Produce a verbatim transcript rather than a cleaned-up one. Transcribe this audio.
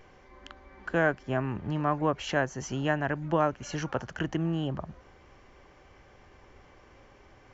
Как я не могу общаться, если я на рыбалке сижу под открытым небом?